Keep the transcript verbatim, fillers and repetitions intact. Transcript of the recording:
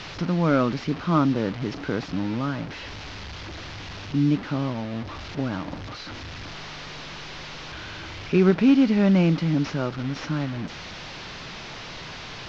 to the world as he pondered his personal life. Nicole Wells. He repeated her name to himself in the silence.